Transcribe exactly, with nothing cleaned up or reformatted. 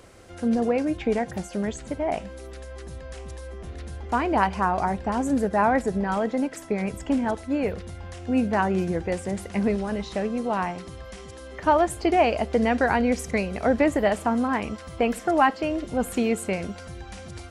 from the way we treat our customers today. Find out how our thousands of hours of knowledge and experience can help you. We value your business and we want to show you why. Call us today at the number on your screen or visit us online. Thanks for watching. We'll see you soon.